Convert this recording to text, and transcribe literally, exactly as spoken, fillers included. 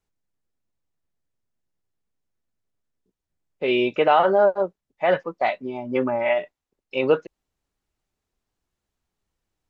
Thì cái đó nó khá là phức tạp nha, nhưng mà em có